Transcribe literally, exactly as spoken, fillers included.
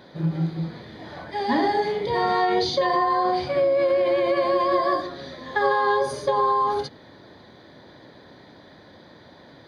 And I shall hear a soft